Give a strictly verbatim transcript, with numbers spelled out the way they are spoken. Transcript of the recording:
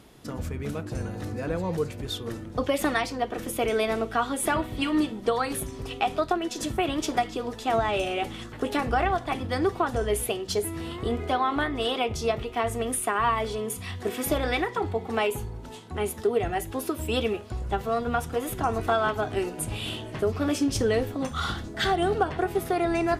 Então, foi bem bacana. Ela é um amor de pessoa. O personagem da professora Helena no Carrossel Filme dois é totalmente diferente daquilo que ela era, porque agora ela tá lidando com adolescentes, então a maneira de aplicar as mensagens, a professora Helena tá um pouco mais, mais dura, mais pulso firme, tá falando umas coisas que ela não falava antes. Então quando a gente leu e falou, caramba, a professora Helena